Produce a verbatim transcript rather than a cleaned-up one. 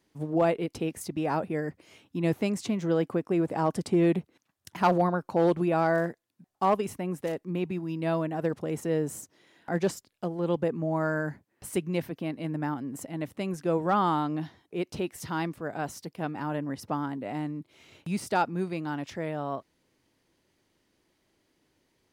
what it takes to be out here. You know, things change really quickly with altitude, how warm or cold we are. All these things that maybe we know in other places are just a little bit more significant in the mountains. And if things go wrong, it takes time for us to come out and respond. And you stop moving on a trail,